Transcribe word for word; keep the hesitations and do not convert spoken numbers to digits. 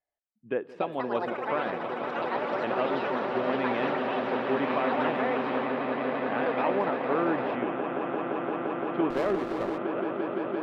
that someone wasn't praying and others were joining in for forty-five minutes. I, I want to urge you to avail yourself of that.